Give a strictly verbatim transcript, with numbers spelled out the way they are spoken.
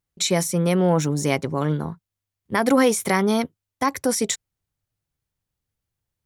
či si nemôžu vziať voľno. Na druhej strane, takto si